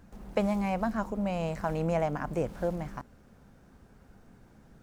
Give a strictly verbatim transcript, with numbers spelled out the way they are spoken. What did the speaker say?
เป็นยังไงบ้างคะคุณเมย์คราวนี้มีอะไรมาอัปเดตเพิ่มไหมคะ